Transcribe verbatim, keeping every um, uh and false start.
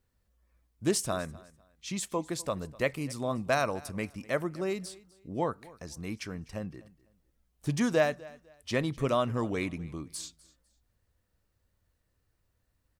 This time, she's focused on the decades-long battle to make the Everglades work as nature intended. To do that, Jenny put on her wading boots.